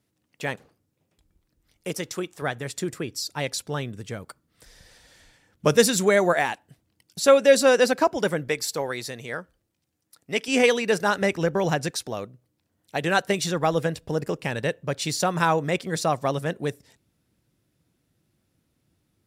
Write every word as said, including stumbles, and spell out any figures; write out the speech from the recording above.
Jen, it's a tweet thread. There's two tweets. I explained the joke. But this is where we're at. So there's a there's a couple different big stories in here. Nikki Haley does not make liberal heads explode. I do not think she's a relevant political candidate, but she's somehow making herself relevant with